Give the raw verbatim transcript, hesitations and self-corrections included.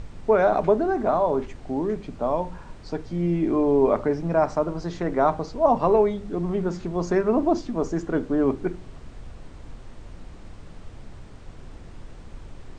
Pô, é, a banda é legal, a gente curte e tal. Só que o, a coisa engraçada é você chegar e falar assim, ó, Halloween, eu não vim pra assistir vocês, mas eu não vou assistir vocês tranquilo.